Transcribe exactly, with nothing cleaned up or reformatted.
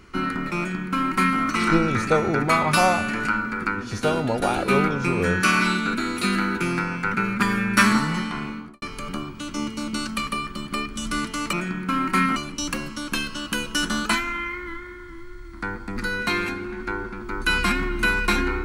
She stole my heart. She stole my white rose red.